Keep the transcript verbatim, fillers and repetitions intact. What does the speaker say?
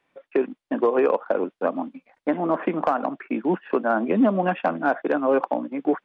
که نگاه‌های آخرالزمانیه. یعنی اونا فکر می‌کنن الان پیروز شدن. یه نمونهش هم اخیراً آقای خامنه‌ای گفت